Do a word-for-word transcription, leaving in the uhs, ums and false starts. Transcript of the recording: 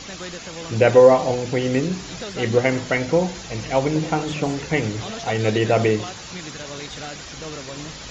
Deborah Ong Hui Min, Abraham Frankel, and Alvin Tan Cheong Kheng are in the database.